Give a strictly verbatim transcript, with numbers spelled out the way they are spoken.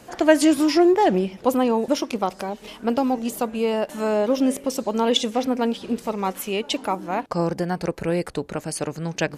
Kto wejdzie z urzędami, poznają wyszukiwarkę, będą mogli sobie w różny sposób odnaleźć ważne dla nich informacje, ciekawe. Koordynator projektu profesor Wnuczek